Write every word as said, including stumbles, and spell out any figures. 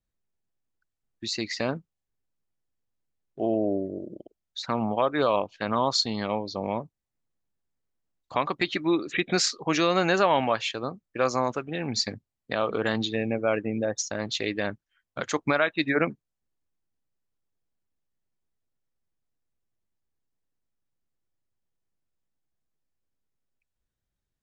yüz seksen. Oo, sen var ya fenasın ya o zaman. Kanka peki bu fitness hocalarına ne zaman başladın? Biraz anlatabilir misin? Ya öğrencilerine verdiğin dersten şeyden. Ya çok merak ediyorum.